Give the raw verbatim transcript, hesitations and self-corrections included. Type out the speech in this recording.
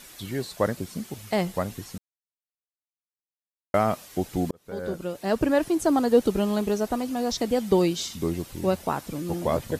dias? quarenta e cinco? É. quarenta e cinco. Outubro até... Outubro. É o primeiro fim de semana de outubro, eu não lembro exatamente, mas acho que é dia dois. dois de outubro. Ou é quatro. Ou quatro.